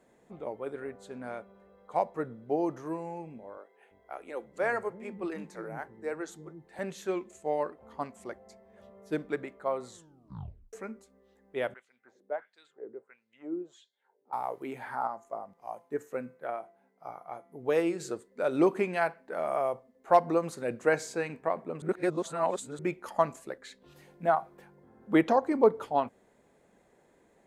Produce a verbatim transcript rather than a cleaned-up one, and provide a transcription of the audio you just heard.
or whether it's in a corporate boardroom or uh, you know, wherever people interact, there is potential for conflict simply because we're different. We have different perspectives, we have different views, uh, we have um, uh, different uh, uh, ways of uh, looking at uh, problems and addressing problems. Look at those analysis, there's big conflicts. Now, we're talking about conflict.